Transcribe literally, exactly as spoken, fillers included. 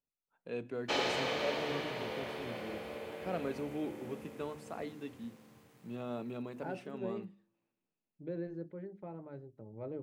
É, pior que é assim que tá doendo, vou confundir. Cara, mas eu vou, eu vou ter que dar uma saída aqui. Minha, minha mãe tá me Ah, tudo chamando. bem. Beleza, depois a gente fala mais então. Valeu.